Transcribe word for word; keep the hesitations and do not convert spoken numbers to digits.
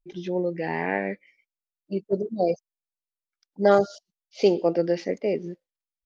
de um lugar, e tudo mais. Nossa, sim, com toda certeza.